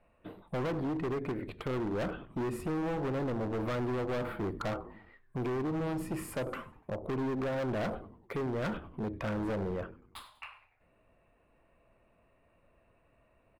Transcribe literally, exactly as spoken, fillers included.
oba giyite Victoria yesinga obunene mu buvanjuba bwa Afrika ng'eri mu nsi ssatu okuli Uganda, Kenya ne Tanzania.